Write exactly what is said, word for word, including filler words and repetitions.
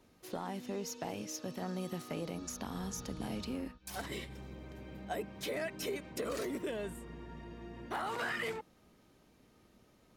Fly through space with only the fading stars to guide you. I... I can't keep doing this! How many...